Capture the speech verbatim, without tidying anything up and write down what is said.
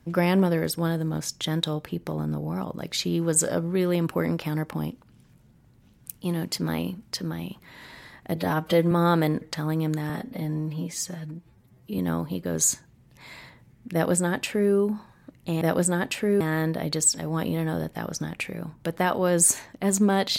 grandmother is one of the most gentle people in the world. Like, she was a really important counterpoint, you know, to my to my adopted mom, and telling him that. And he said, you know, he goes, that was not true. And that was not true. And I just, I want you to know that that was not true. But that was as much